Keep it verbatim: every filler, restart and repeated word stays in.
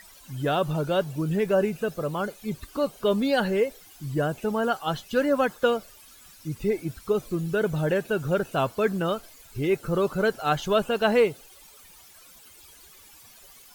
या भागात गुन्हेगारीचं प्रमाण इतकं कमी आहे याचं मला आश्चर्य वाटतं. इथे इतकं सुंदर भाड्याचं घर सापडणं हे खरोखरच आश्वासक आहे.